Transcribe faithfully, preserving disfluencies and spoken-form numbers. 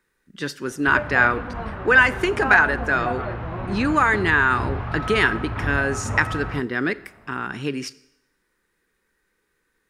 just was knocked out. When I think about it, though, you are now, again, because after the pandemic, uh, Haiti's